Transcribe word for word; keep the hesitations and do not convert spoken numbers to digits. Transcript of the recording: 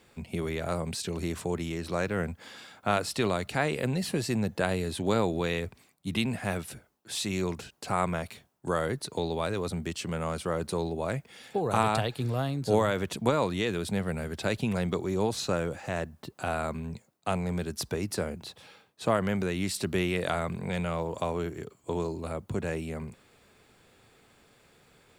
And here we are, I'm still here forty years later and uh, still okay. And this was in the day as well where you didn't have sealed tarmac roads all the way. There wasn't bitumenised roads all the way. Or overtaking uh, lanes. Or, or over Well, yeah, there was never an overtaking lane, but we also had um, unlimited speed zones. So I remember there used to be, um, and I'll, I'll, I'll uh, put a... Um,